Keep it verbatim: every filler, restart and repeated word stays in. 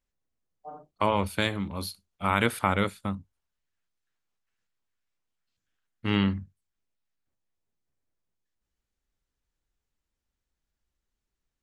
اه فاهم قصدي، عارفها عارفها. امم.